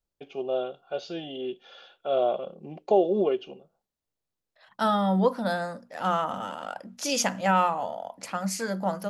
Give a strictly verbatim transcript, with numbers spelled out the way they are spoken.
为主呢，还是以呃购物为主呢？嗯，我可能呃既想要尝试广州